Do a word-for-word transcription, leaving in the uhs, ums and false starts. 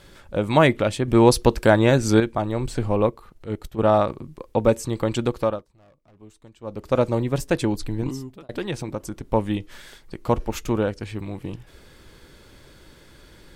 W mojej klasie było spotkanie z panią psycholog, która obecnie kończy doktorat, albo już skończyła doktorat na Uniwersytecie Łódzkim, więc to, to nie są tacy typowi korposzczury, jak to się mówi.